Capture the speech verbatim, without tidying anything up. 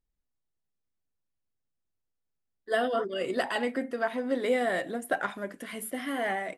لا والله، لا انا كنت بحب اللي هي لابسه احمر، كنت بحسها